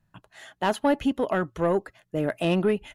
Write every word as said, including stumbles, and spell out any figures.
That's why people are broke. They are angry